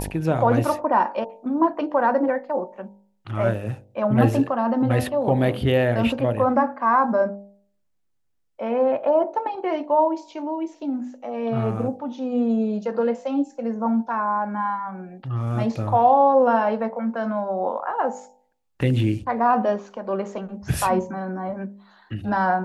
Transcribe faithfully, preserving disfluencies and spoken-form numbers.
pesquisar, Pode mas. procurar. É uma temporada melhor que a outra. Ah, É, é? é uma Mas, temporada melhor mas que a como é outra. que é a Tanto que história? quando acaba, é, é também é igual o estilo Skins. É Ah, grupo de, de adolescentes que eles vão estar na, ah, na tá. escola e vai contando as Entendi. cagadas que adolescentes faz na, na, Uhum. na-